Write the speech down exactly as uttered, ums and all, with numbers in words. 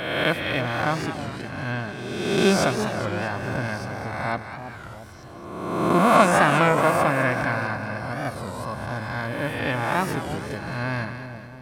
ครับสามารถรับฟังรายการนะครับ